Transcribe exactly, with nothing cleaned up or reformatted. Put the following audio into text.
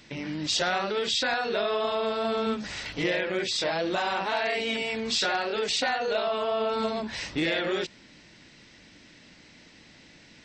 Shalom Shalom Yerushalayim Shalom Shalom Yerushalayim